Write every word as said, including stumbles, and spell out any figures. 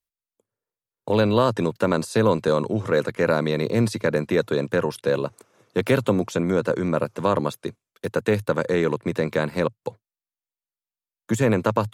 Olen laatinut tämän selonteon uhreilta keräämieni ensikäden tietojen perusteella, ja kertomuksen myötä ymmärrätte varmasti, että tehtävä ei ollut mitenkään helppo. Kyseinen tapahtuma